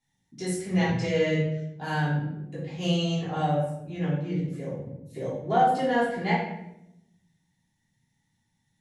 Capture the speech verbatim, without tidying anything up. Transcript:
disconnected, um, the pain of, you know, you didn't feel feel loved enough, connect